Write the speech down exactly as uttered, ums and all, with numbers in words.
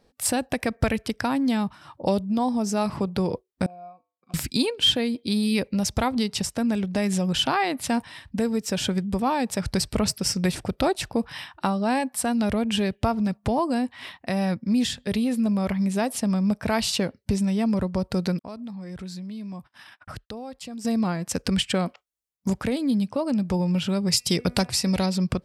це таке перетікання одного заходу в інший, і насправді частина людей залишається, дивиться, що відбувається, хтось просто сидить в куточку, але це народжує певне поле між різними організаціями. Ми краще пізнаємо роботу один одного і розуміємо, хто чим займається, тому що в Україні ніколи не було можливості отак всім разом